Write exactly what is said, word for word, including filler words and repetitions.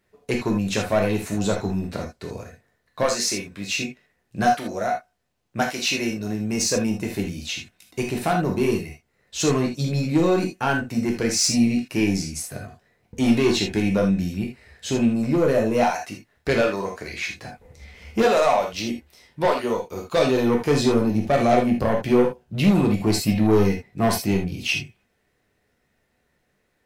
e comincia a fare le fusa come un trattore. Cose semplici, natura, ma che ci rendono immensamente felici e che fanno bene. Sono i migliori antidepressivi che esistano e invece per i bambini sono i migliori alleati per la loro crescita. E allora oggi voglio eh, cogliere l'occasione di parlarvi proprio di uno di questi due nostri amici.